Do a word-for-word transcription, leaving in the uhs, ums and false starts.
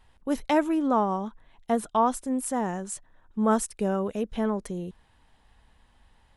With every law, as Austin says, must go a penalty.